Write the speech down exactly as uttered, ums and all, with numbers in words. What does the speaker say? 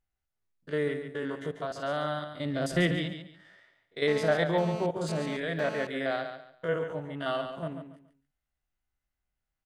de, de lo que pasa en la serie. Es algo un poco salido de la realidad, pero combinado con,